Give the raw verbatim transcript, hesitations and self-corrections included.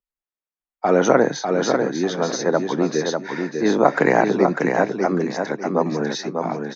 Aleshores, aleshores les van ser abolides i es va crear l'entitat administrativa municipal.